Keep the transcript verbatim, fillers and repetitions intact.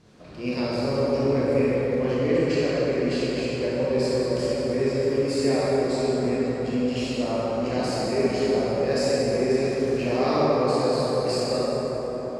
Em razão de um evento com as mesmas características que aconteceu com essa empresa, foi iniciado o procedimento de intestado, já se deu estado dessa empresa, já há um processo licitatório.